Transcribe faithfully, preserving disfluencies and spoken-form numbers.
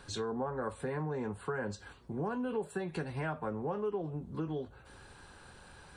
or among our family and friends, one little thing can happen, one little little